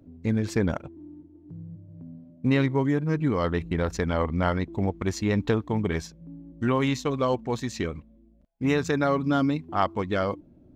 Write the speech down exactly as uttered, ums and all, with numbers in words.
en el Senado. Ni el gobierno ayudó a elegir al senador Name como presidente del Congreso, lo hizo la oposición. Ni el senador Name ha apoyado